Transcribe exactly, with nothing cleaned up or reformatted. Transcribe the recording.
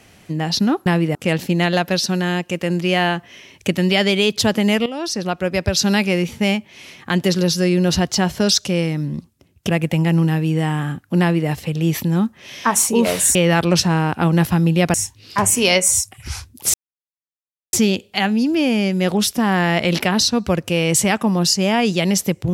¿no? Una vida que al final la persona que tendría, que tendría derecho a tenerlos es la propia persona que dice antes les doy unos hachazos que, para que tengan una vida, una vida feliz, ¿no? Así Uf, es. Que darlos a, a una familia. Para... Así es. Sí, a mí me, me gusta el caso porque sea como sea y ya en este punto